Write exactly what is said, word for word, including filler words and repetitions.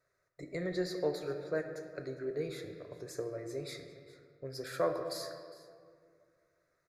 The images also reflect a degradation of the civilization once the struggles